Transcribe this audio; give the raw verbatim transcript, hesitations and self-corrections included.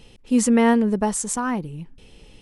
He's a man of the best society.